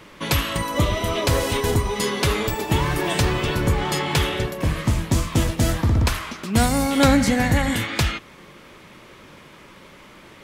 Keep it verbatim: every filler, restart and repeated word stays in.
넌 언제나